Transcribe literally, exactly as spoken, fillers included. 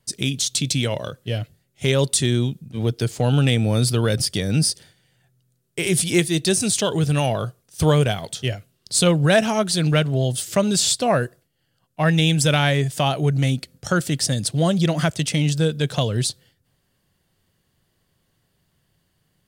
It's H T T R. Yeah. Hail to what the former name was, the Redskins. If if it doesn't start with an R, throw it out. Yeah. So Red Hogs and Red Wolves from the start are names that I thought would make perfect sense. One, you don't have to change the, the colors.